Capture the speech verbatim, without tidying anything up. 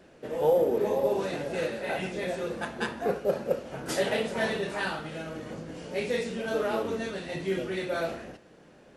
Oh. Oh, yeah. H X I just got into town, you know. H X did you do another album with him, and, and do you agree about